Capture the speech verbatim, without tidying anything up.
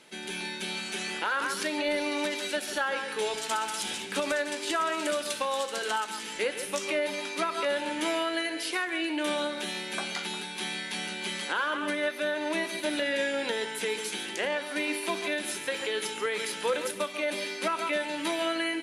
I'm singing with the psychopaths, come and join us for the laughs. It's fucking rock and roll in Cherry Knoll. I'm raving with the lunatics, every fucker's thick as bricks, but it's fucking rock and roll in